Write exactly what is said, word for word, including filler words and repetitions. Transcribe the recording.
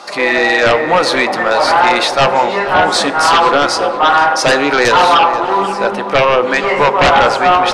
Que algumas vítimas que estavam com o cinto de segurança saíram ilesos, certo? E provavelmente boa parte das vítimas